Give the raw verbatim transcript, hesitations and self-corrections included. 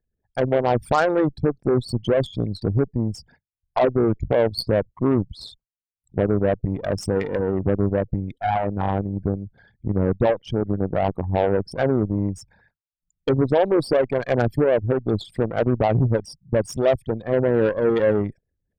And when I finally took those suggestions to hit these other twelve-step groups, whether that be S A A, whether that be Al-Anon, even, you know, adult children of alcoholics, any of these, it was almost like, and I feel I've heard this from everybody that's that's left an N A or A A